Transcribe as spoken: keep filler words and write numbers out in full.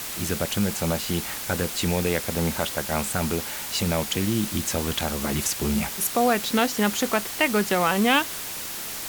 i zobaczymy, co nasi adepci Młodej Akademii Hashtag Ensemble się nauczyli i co wyczarowali wspólnie. Społeczność na przykład tego działania